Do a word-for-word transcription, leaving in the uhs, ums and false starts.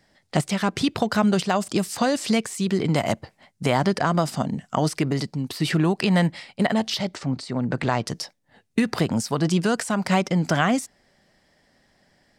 Das Therapieprogramm durchlauft ihr voll flexibel in der App, werdet aber von ausgebildeten PsychologInnen in einer Chatfunktion begleitet. Übrigens wurde die Wirksamkeit in dreißig